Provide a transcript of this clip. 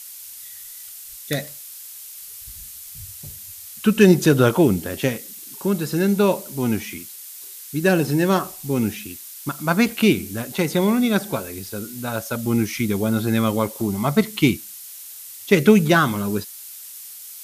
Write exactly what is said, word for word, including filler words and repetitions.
Cioè, tutto è iniziato da Conte, cioè Conte se ne andò, buone uscite, Vidal se ne va, buone uscite, ma, ma perché? Cioè siamo l'unica squadra che sta, dà sta buona uscita quando se ne va qualcuno, ma perché? Cioè togliamola questa